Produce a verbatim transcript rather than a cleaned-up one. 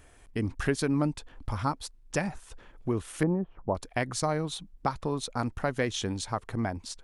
Imprisonment, perhaps death, will finish what exiles, battles, and privations have commenced.